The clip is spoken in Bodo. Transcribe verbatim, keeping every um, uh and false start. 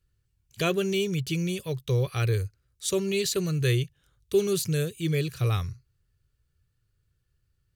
गाबोननि मिटिंनि अक्ट' आरो समनि सोमोन्दै तनुजनो इमेइल खालाम।